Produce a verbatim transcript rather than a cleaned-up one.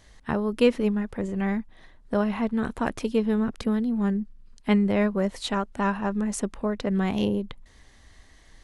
I will give thee my prisoner, though I had not thought to give him up to any one, and therewith shalt thou have my support and my aid.